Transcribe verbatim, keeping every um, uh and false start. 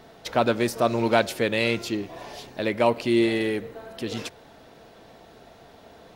Cada vez está num lugar diferente. É legal que, que a gente